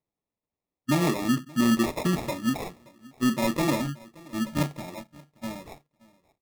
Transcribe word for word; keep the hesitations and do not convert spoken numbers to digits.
Maryland named its two sons, Abe Gordon and Abdallah Harris.